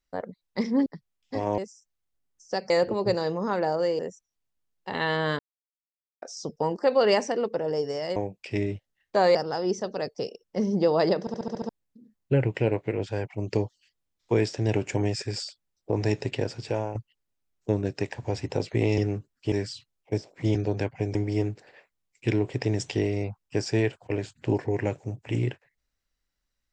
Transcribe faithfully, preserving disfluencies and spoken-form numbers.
mudarme. Oh, Es, o sea, queda como que no hemos hablado de eso. Ah, supongo que podría hacerlo, pero la idea es ok. todavía dar la visa para que yo vaya. pa- Claro, claro, pero o sea, de pronto puedes tener ocho meses donde te quedas allá, donde te capacitas bien, quieres pues bien, donde aprenden bien qué es lo que tienes que, que hacer, cuál es tu rol a cumplir.